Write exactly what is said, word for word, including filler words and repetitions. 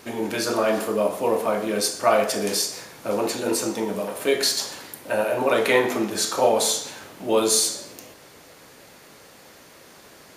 I've been in Invisalign for about four or five years prior to this. I wanted to learn something about fixed, uh, and what I gained from this course was